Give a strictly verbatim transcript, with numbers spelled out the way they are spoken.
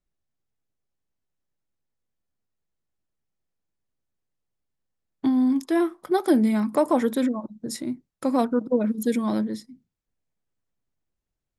嗯，对啊，那肯定啊，高考是最重要的事情，高考是对我来说最重要的事情。